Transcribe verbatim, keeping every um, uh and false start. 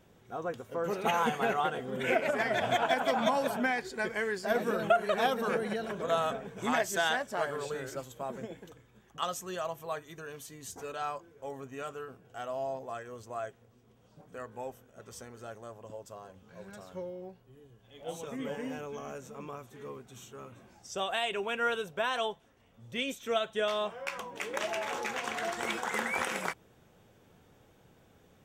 That was like the first time, ironically. That's the most match that I've ever seen. Ever, ever. But uh, he matched sat, like a release. That's what's popping. Honestly, I don't feel like either M C stood out over the other at all. Like it was like they were both at the same exact level the whole time. Over time. Asshole. So, man, analyze. I'm gonna have to go with Destruct. So, hey, the winner of this battle, Destruct, y'all.